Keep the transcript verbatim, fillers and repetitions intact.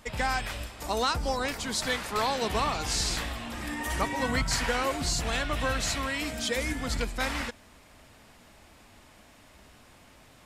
It got a lot more interesting for all of us. A couple of weeks ago, Slammiversary, Jade was defending the